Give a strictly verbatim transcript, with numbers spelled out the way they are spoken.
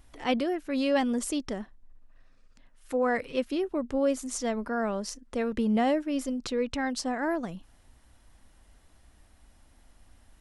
I do it for you and Lisita. For if you were boys instead of girls, there would be no reason to return so early.